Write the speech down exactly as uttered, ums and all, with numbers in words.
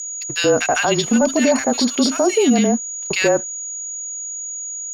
A, a gente não vai poder arcar com isso tudo sozinha, né? Porque